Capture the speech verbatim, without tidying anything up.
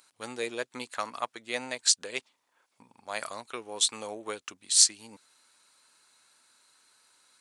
When they let me come up again next day, my uncle was nowhere to be seen.